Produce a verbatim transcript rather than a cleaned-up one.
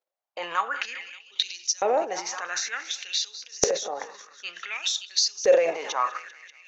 El nou equip utilitzava les instal·lacions del seu predecessor, inclòs el seu terreny de joc.